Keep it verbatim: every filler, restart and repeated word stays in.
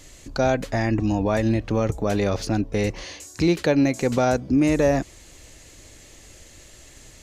card and mobile network वाले option पे click करने के बाद मेरा